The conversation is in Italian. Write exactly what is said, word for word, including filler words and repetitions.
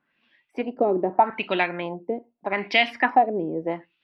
Si ricorda particolarmente Francesca Farnese.